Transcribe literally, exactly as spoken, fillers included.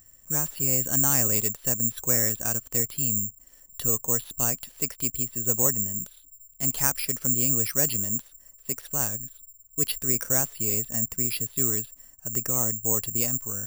Rassiers annihilated seven squares out of thirteen, took or spiked sixty pieces of ordnance, and captured from the English regiments six flags, which three cuirassiers and three chasseurs of the guard bore to the Emperor.